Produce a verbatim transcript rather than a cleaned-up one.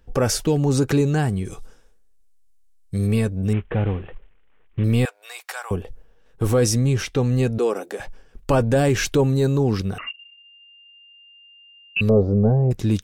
простому заклинанию. Медный король, медный король, возьми, что мне дорого, подай, что мне нужно. Но знает ли